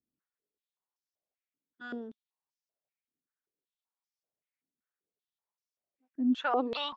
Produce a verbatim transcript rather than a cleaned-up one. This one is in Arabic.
إمم. إن شاء الله.